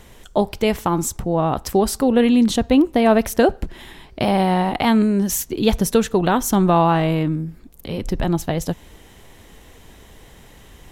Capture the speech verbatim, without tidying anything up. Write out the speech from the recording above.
Och det fanns på två skolor i Linköping där jag växte upp. Eh, en jättestor skola som var eh, typ en av Sveriges största.